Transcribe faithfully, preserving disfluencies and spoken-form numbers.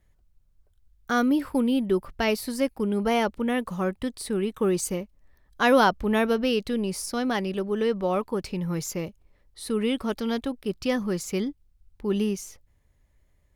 আমি শুনি দুখ পাইছো যে কোনোবাই আপোনাৰ ঘৰটোত চুৰি কৰিছে আৰু আপোনাৰ বাবে এইটো নিশ্চয় মানি ল'বলৈ বৰ কঠিন হৈছে। চুৰিৰ ঘটনাটো কেতিয়া হৈছিল? পুলিচ